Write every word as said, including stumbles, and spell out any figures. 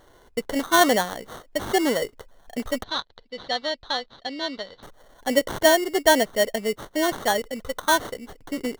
It can harmonize, assimilate, and compact the several parts and members, and extend the benefit of its foresight and precautions to each